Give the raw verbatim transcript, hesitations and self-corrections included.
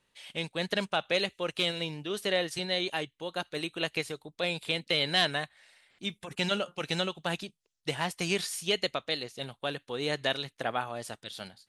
Encuentren papeles porque en la industria del cine hay, hay pocas películas que se ocupan en gente enana. ¿Y por qué no lo, por qué no lo ocupas aquí? Dejaste ir siete papeles en los cuales podías darles trabajo a esas personas.